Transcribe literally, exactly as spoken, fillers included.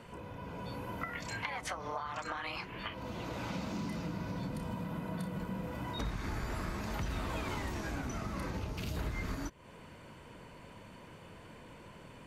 And it's a lot of money.